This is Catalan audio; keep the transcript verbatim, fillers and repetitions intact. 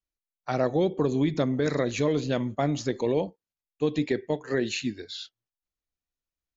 Aragó produí també rajoles llampants de color, tot i que poc reeixides.